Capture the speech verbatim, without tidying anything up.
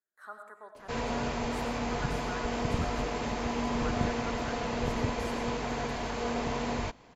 Comfortable temperature.